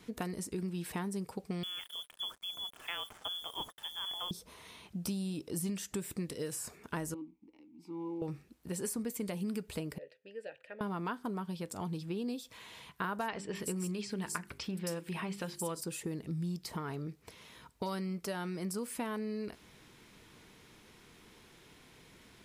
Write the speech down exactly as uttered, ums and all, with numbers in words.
Dann ist irgendwie Fernsehen gucken, die sinnstiftend ist. Also so, das ist so ein bisschen dahingeplänkelt. Wie gesagt, kann man mal machen, mache ich jetzt auch nicht wenig. Aber es ist irgendwie nicht so eine aktive, wie heißt das Wort so schön, Me-Time. Und ähm, insofern